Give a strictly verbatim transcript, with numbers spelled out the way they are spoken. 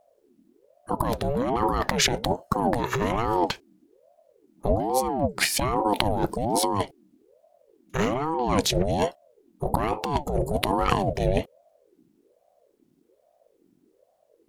Okwata omwana gwa kashatu kuruga aha rawundi. Ogw'omuzamu Cristiano Ronaldo rwakwinizibwa aha rawundi ya kimwe. Okwata oruguuto rwa Entebbe.